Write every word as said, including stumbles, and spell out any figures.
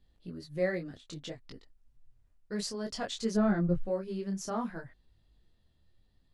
He was very much dejected. Ursula touched his arm before he even saw her.